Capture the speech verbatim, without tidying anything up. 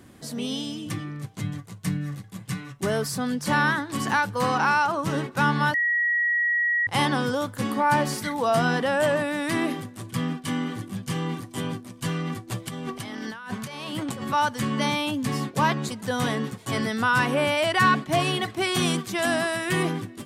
Me. Well, sometimes I go out by myself and I look across the water and I think of all the things what you're doing, and in my head I paint a picture.